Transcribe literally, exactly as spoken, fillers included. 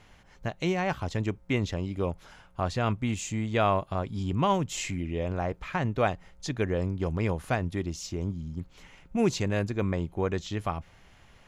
那 A I 好像就变成一个好像必须要呃以貌取人来判断这个人有没有犯罪的嫌疑。目前呢，这个美国的执法